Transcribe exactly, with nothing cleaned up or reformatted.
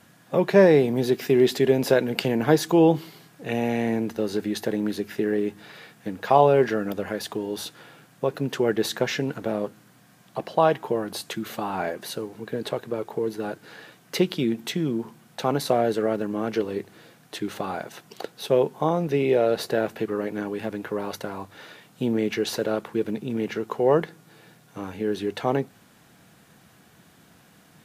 Okay, music theory students at New Canaan High School, and those of you studying music theory in college or in other high schools, welcome to our discussion about applied chords to five. So we're going to talk about chords that take you to tonicize or either modulate to five. So on the uh, staff paper right now we have in chorale style E major set up. We have an E major chord. Uh, here's your tonic.